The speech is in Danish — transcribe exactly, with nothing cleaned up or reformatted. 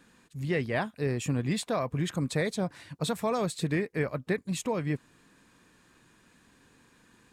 via jer, øh, journalister og politiske kommentatorer, og så folder os til det, øh, og den historie, vi har